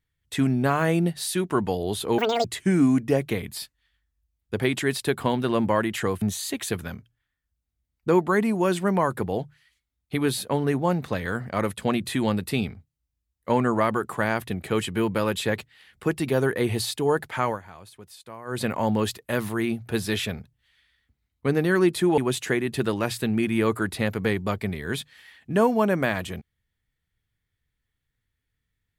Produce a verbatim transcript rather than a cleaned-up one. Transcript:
to nine Super Bowls over nearly two decades. The Patriots took home the Lombardi Trophy in six of them. Though Brady was remarkable, he was only one player out of twenty-two on the team. Owner Robert Kraft and coach Bill Belichick put together a historic powerhouse with stars in almost every position. When the nearly two was traded to the less-than-mediocre Tampa Bay Buccaneers, no one imagined